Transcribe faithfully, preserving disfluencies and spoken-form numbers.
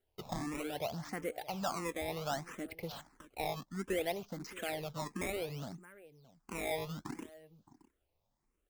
Um, and I got I said it, I'm not on the day anyway, I said, because um, we're doing anything to try and avoid marrying them. Um,